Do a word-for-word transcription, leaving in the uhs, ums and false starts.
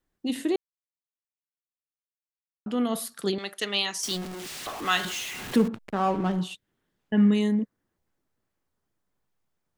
Diferente do nosso clima, que também é assim, mais tropical, mais ameno.